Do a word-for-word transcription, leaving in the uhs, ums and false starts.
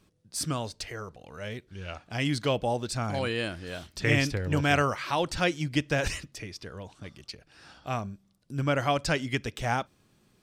smells terrible, right? Yeah. I use Gulp all the time. Oh, yeah, yeah. Tastes and terrible. No matter how tight you get that, tastes terrible, I get you. Um, no matter how tight you get the cap,